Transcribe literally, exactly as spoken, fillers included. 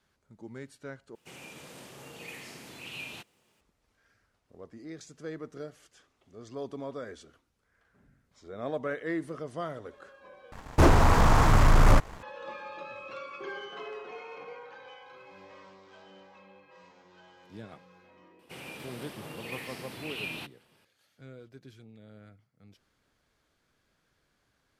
Een komeetstart. Wat die eerste twee betreft, dat is lood om oud ijzer. Ze zijn allebei even gevaarlijk. Ja. Wat, wat, wat, wat horen we hier? Uh, dit is een... Uh, een...